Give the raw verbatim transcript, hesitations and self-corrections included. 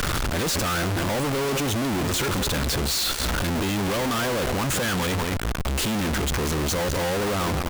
By this time, all the villagers knew the circumstances, and being well nigh like one family, keen interest was the result all around.